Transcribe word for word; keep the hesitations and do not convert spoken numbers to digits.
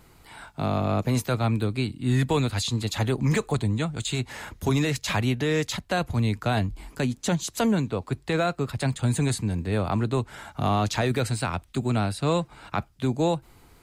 어, 베니시타 감독이 일본으로 다시 이제 자리를 옮겼거든요. 역시 본인의 자리를 찾다 보니까, 그러니까 이천십삼 년도 그때가 그 가장 전성기였었는데요. 아무래도 어, 자유계약 선수 앞두고 나서 앞두고